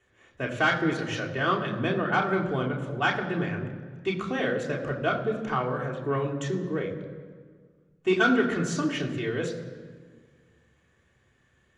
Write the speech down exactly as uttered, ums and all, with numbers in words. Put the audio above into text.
That factories are shut down and men are out of employment for lack of demand declares that productive power has grown too great. The underconsumption theorist